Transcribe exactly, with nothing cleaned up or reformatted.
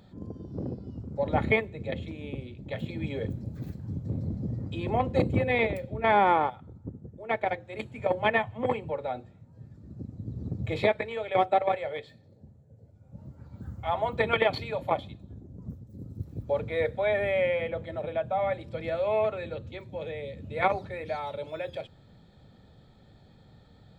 por la gente que allí, que allí vive. Y Montes tiene una, una característica humana muy importante, que se ha tenido que levantar varias veces. A Montes no le ha sido fácil, porque después de lo que nos relataba el historiador, de los tiempos de, de auge de la remolacha